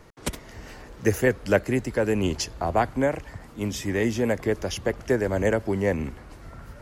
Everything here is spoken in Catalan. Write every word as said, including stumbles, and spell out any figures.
De fet, la crítica de Nietzsche a Wagner incideix en aquest aspecte de manera punyent.